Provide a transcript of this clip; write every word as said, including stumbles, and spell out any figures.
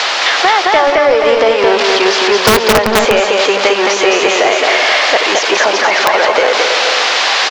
When I tell you already, then you, you, you don't want to say anything, then you say it's like, like it's because my fault like that.